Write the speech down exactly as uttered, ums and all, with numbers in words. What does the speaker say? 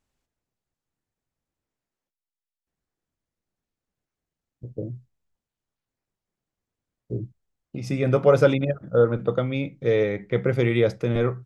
Ok, sí. Y siguiendo por esa línea, a ver, me toca a mí, eh, ¿qué preferirías? ¿Tener